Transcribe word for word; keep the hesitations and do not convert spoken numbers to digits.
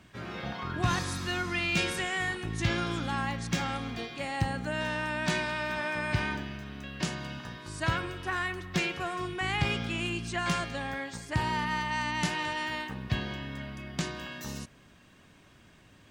What's the reason two lives come together? Sometimes people make each other sad.